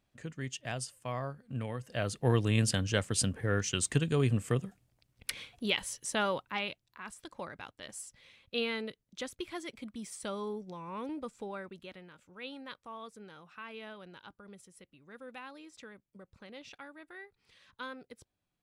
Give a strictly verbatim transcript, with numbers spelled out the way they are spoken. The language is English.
Could reach as far north as Orleans and Jefferson parishes. Could it go even further? Yes. So I asked the Corps about this. And just because it could be so long before we get enough rain that falls in the Ohio and the upper Mississippi River valleys to re- replenish our river, um, it's